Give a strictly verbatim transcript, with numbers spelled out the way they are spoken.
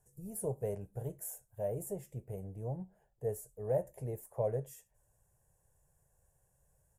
Isobel Briggs Reisestipendium des Radcliffe College